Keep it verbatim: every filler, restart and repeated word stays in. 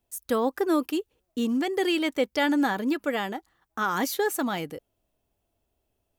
Stock നോക്കി ഇൻവെൻററിയിലെ തെറ്റാണെന്ന് അറിഞ്ഞപ്പോഴാണ് ആശ്വാസമായത്.